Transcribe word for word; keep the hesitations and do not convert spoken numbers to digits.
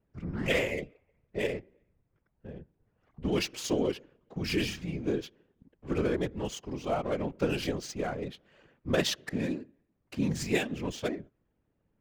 É, é, é. Duas pessoas cujas vidas verdadeiramente não se cruzaram, eram tangenciais, mas que quinze anos, não sei,